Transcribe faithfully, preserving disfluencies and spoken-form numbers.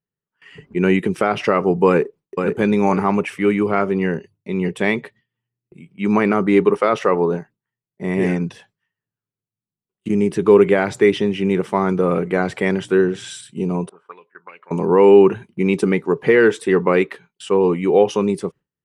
You know, you can fast travel, but but depending on how much fuel you have in your in your tank, you might not be able to fast travel there. And yeah. you need to go to gas stations. You need to find the gas canisters, you know, to fill up your bike on the road. You need to make repairs to your bike. So you also need to